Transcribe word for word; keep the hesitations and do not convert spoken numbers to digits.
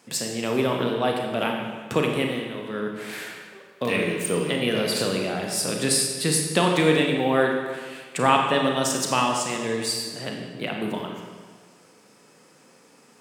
saying, you know, we don't really like him, but I'm putting him in over, over any, any of those Philly guys. So just just don't do it anymore. Drop them unless it's Miles Sanders, and yeah, move on.